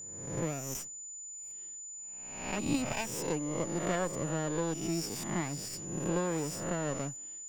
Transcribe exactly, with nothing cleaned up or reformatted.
Ye sing in the God of our Lord Jesus Christ, glorious Father,